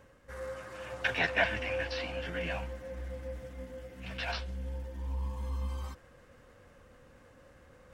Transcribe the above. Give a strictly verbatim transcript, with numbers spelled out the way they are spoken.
Forget everything that seems real. You just